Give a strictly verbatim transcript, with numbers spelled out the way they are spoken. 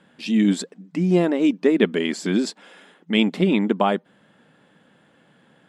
use D N A databases maintained by